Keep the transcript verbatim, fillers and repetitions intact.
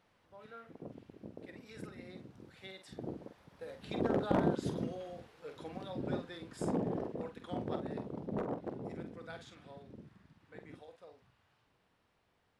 Boiler can easily hit the kindergarten, school, the communal buildings, or the company, even production hall, maybe hotel.